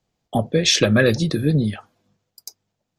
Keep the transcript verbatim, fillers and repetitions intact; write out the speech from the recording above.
empêche la maladie de venir.